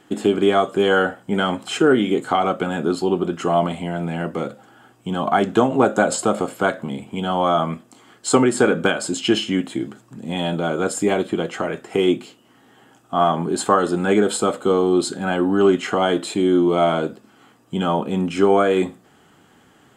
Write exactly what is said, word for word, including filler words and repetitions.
Activity out there, you know, sure, you get caught up in it. There's a little bit of drama here and there, but, you know, I don't let that stuff affect me. You know, um, somebody said it best, it's just YouTube. And uh, that's the attitude I try to take um, as far as the negative stuff goes. And I really try to, uh, you know, enjoy